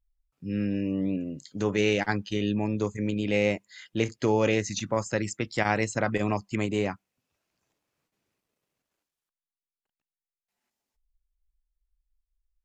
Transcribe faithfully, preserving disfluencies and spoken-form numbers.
mh, dove anche il mondo femminile lettore si ci possa rispecchiare, sarebbe un'ottima idea.